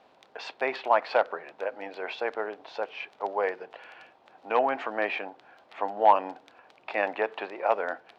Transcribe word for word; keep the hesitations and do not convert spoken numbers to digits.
space-like separated. That means they're separated in such a way that no information from one can get to the other